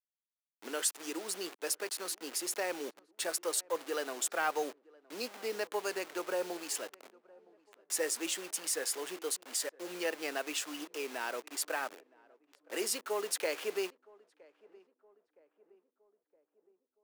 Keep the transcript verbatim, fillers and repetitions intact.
Množství různých bezpečnostních systémů, často s oddělenou správou, nikdy nepovede k dobrému výsledku. Se zvyšující se složitostí se úměrně navyšují i nároky správy. Riziko lidské chyby